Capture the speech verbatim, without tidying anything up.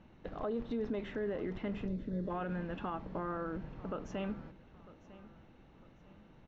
All you have to do is make sure that your tension from your bottom and the top are about the same.